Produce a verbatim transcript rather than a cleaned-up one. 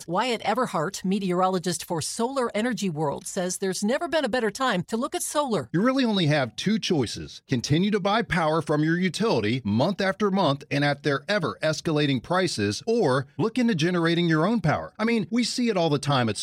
Wyatt Everhart, meteorologist for Solar Energy World, says there's never been a better time to look at solar. You really only have two choices. Continue to buy power from your utility month after month and at their ever-escalating prices, or look into generating your own power. I mean, we see it all the time at